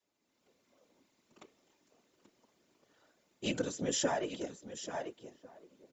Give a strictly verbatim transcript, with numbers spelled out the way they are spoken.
игры смешарики смешарики